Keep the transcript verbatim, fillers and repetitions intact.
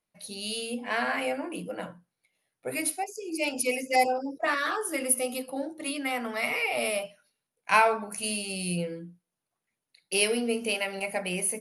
Aqui, ah, eu não ligo não. Porque, tipo assim, gente, eles deram um prazo, eles têm que cumprir, né, não é algo que eu inventei na minha cabeça